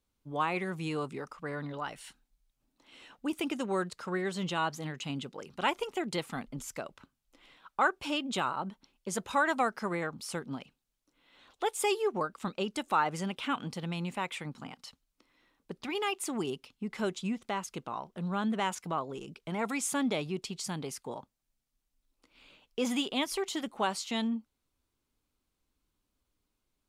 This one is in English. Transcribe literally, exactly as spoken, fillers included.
wider view of your career and your life. We think of the words careers and jobs interchangeably, but I think they're different in scope. Our paid job is a part of our career, certainly. Let's say you work from eight to five as an accountant at a manufacturing plant. But three nights a week, you coach youth basketball and run the basketball league, and every Sunday you teach Sunday school. Is the answer to the question,